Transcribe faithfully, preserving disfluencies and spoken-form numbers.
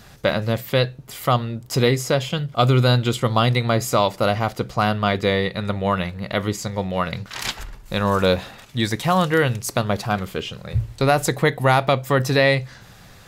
benefit from today's session, other than just reminding myself that I have to plan my day in the morning, every single morning, in order to use a calendar and spend my time efficiently. So that's a quick wrap up for today.